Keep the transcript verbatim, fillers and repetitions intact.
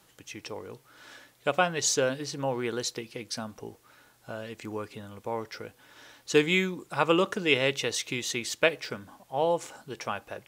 a tutorial. I found this uh, this is a more realistic example uh, if you're working in a laboratory. So if you have a look at the A H S Q C spectrum of the tripeptide,